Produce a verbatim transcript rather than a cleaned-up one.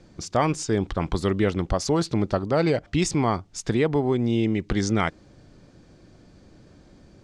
инстанциям, там, по зарубежным посольствам и так далее, письма с требованиями признать